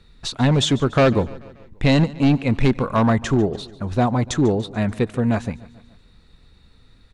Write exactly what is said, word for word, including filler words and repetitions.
I am a supercargo. Pen, ink, and paper are my tools, and without my tools, I am fit for nothing.